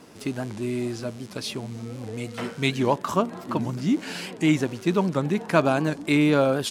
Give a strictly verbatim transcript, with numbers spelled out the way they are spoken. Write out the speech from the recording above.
Ils étaient dans des habitations médi- médiocres, comme on dit, et ils habitaient donc dans des cabanes. Et euh,